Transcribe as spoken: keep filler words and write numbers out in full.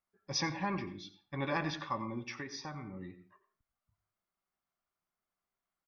at Saint Andrews and at Addiscombe Military Seminary.